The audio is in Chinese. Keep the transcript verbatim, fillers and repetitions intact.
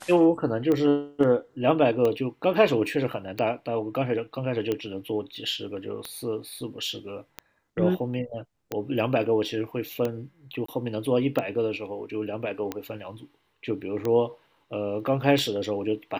因为我可能就是两百个，就刚开始我确实很难，大大我刚开始刚开始就只能做几十个，就四四五十个，然后后面我两百个我其实会分，就后面能做到一百个的时候，我就两百个我会分两组，就比如说呃刚开始的时候我就把